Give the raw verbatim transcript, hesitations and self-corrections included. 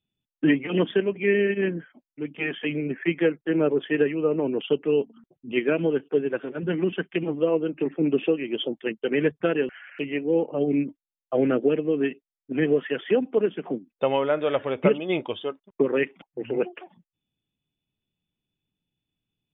Yo no sé lo que lo que significa el tema de recibir ayuda o no. Nosotros llegamos después de las grandes luces que hemos dado dentro del Fundosoque, que son treinta mil hectáreas, se llegó a un a un acuerdo de negociación por ese fondo. Estamos hablando de la Forestal Mininco, ¿cierto? Correcto, por supuesto.